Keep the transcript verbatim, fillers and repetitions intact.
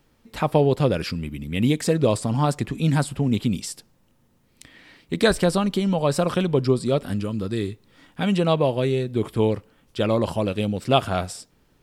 تفاوت‌ها درشون می‌بینیم. یعنی یک سری داستان‌ها هست که تو این هست و تو اون یکی نیست. یکی از کسانی که این مقایسه رو خیلی با جزئیات انجام داده همین جناب آقای دکتر جلال خالقی مطلق هست